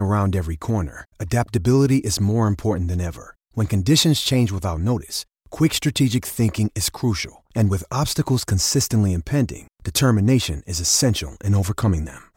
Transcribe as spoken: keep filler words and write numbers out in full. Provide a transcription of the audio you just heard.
around every corner, adaptability is more important than ever. When conditions change without notice, quick strategic thinking is crucial. And with obstacles consistently impending, determination is essential in overcoming them.